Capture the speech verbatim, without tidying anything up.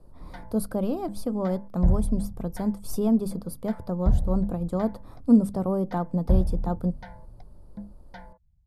то, скорее всего, это там восемьдесят процентов, семьдесят процентов успех того, что он пройдет ну, на второй этап, на третий этап.